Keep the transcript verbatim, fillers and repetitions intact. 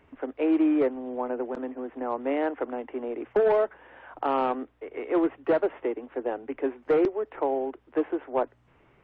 from eighty, and one of the women who is now a man from nineteen eighty-four. Um, it, it was devastating for them because they were told this is what